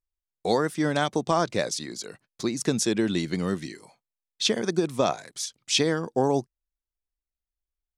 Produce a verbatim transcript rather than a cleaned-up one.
Or if you're an Apple Podcast user, please consider leaving a review. Share the good vibes. Share Oral